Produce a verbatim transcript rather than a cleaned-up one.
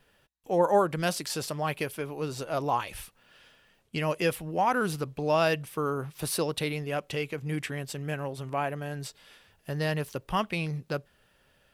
or, or a domestic system, like if it was a life. You know, if water's the blood for facilitating the uptake of nutrients and minerals and vitamins, and then if the pumping, the